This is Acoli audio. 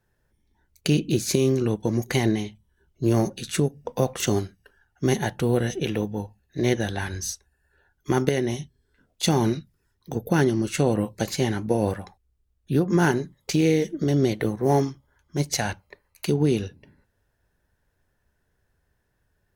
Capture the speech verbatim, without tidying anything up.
ki i cing lobo mukene nyo i cuk okson me ature i lobo Netherlands ma bene con gukwanyo mucoro pa cent aboro. Yub man tye me medo rwom me cat ki wil.